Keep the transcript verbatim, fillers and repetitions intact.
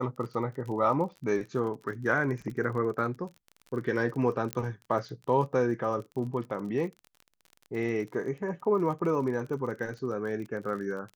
las personas que jugamos. De hecho, pues ya ni siquiera juego tanto, porque no hay como tantos espacios. Todo está dedicado al fútbol también. Eh, que es, es como el más predominante por acá en Sudamérica en realidad.